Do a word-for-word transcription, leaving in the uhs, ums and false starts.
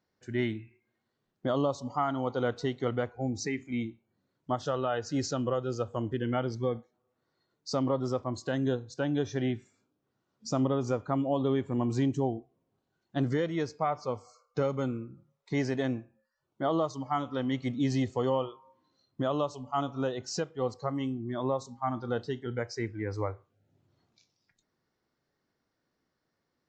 today. May Allah subhanahu wa ta'ala take you all back home safely. MashaAllah, I see some brothers are from Pietermaritzburg, some brothers are from Stanger, Stanger Sharif, some brothers have come all the way from Amzinto, and various parts of Durban, K Z N. May Allah subhanahu wa ta'ala make it easy for you all. May Allah subhanahu wa ta'ala accept yours coming. May Allah subhanahu wa ta'ala take you back safely as well.